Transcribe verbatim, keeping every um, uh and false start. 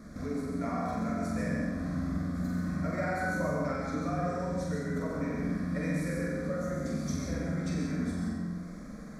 wisdom, knowledge, and understanding. And we ask you, Father God, that you allow your Holy Spirit to come in, and it says that the perfect teaching and preaching ministry